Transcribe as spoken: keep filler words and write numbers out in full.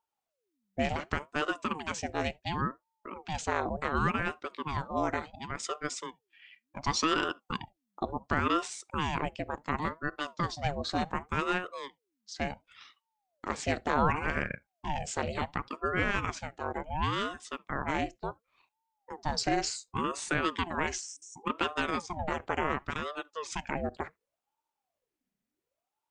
de repente termina siendo adictivo, empieza una hora, pequeñas horas y demás siendo así. Entonces, como padres, eh, hay que marcar los momentos de uso de pantalla y sí, a cierta hora eh, salir al parque jugar, a cierta hora leer, a cierta hora esto. Entonces, eh, se ve que no es depender del celular para, para divertirse, que hay otras